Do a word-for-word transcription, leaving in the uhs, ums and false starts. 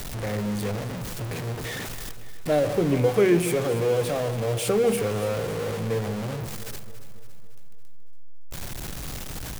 应该理解了。OK， 那会你们会学很多像什么生物学的内容吗？